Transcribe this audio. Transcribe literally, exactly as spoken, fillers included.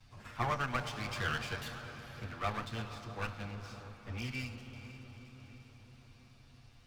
However much we cherish it, in relatives, to orphans, the needy,